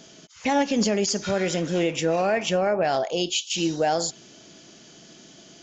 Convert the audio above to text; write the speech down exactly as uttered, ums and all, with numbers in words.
Pelican's early supporters included George Orwell, H G Wells,